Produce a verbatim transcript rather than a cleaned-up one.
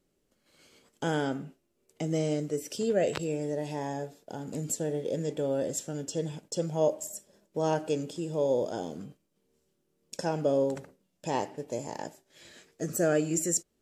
Um, and then this key right here that I have um, inserted in the door is from a Tim, Tim Holtz lock and keyhole um, combo pack that they have. And so I use this